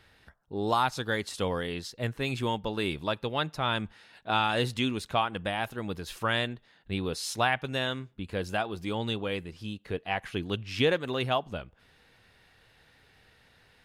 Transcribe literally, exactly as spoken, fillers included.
Lots of great stories and things you won't believe. Like the one time uh, this dude was caught in the bathroom with his friend, and he was slapping them because that was the only way that he could actually legitimately help them.